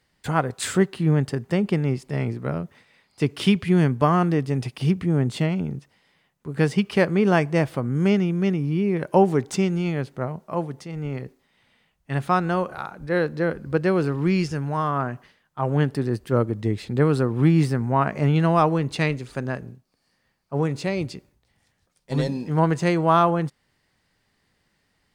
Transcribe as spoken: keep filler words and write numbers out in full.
try to trick you into thinking these things, bro, to keep you in bondage and to keep you in chains. Because he kept me like that for many, many years, over ten years, bro, over ten years. And if I know, I, there, there, but there was a reason why I went through this drug addiction. There was a reason why, and you know, I wouldn't change it for nothing. I wouldn't change it. And then, you want me to tell you why I wouldn't?